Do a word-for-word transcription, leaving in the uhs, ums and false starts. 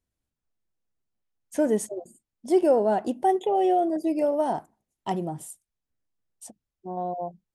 そうです、そうです。授業は、一般教養の授業はあります。その